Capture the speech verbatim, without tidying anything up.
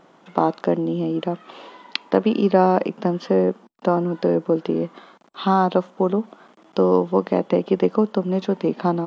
बात करनी है इरा। तभी इरा एकदम से टर्न होते हुए बोलती है, हाँ आरफ बोलो। तो वो कहते हैं कि देखो तुमने जो देखा ना